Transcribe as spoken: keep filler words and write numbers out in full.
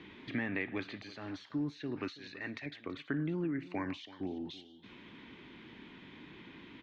His mandate was to design school syllabuses and textbooks for newly reformed schools.